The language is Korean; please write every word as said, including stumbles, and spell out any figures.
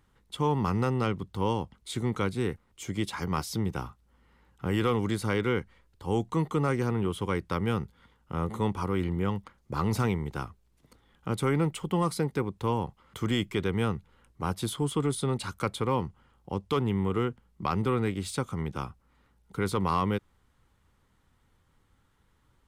처음 만난 날부터 지금까지 죽이 잘 맞습니다. 아, 이런 우리 사이를 더욱 끈끈하게 하는 요소가 있다면 아, 그건 바로 일명 망상입니다. 아, 저희는 초등학생 때부터 둘이 있게 되면 마치 소설을 쓰는 작가처럼 어떤 인물을 만들어내기 시작합니다. 그래서 마음에